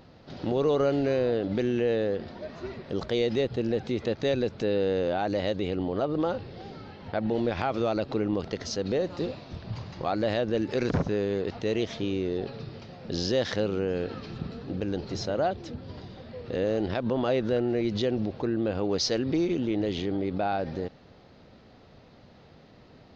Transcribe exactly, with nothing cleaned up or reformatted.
مرورا بالقيادات التي تتالت على هذه المنظمة، حبهم يحافظوا على كل المكتسبات وعلى هذا الإرث التاريخي الزاخر بالانتصارات. نحبهم أيضا يتجنبوا كل ما هو سلبي اللي نجم يبعد